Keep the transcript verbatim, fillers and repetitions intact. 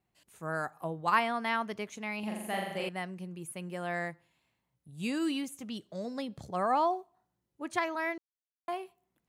For a while now, the dictionary has said they, them can be singular. You used to be only plural, which I learned today.